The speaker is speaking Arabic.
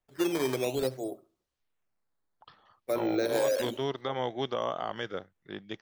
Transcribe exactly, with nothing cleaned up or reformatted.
كتير من اللي موجودة فوق. هو فال موضوع الجذور ده موجود، اه أعمدة يديك